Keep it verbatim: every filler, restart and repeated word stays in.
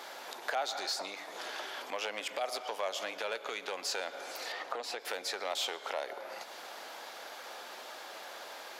Każdy z nich może mieć bardzo poważne i daleko idące konsekwencje dla naszego kraju.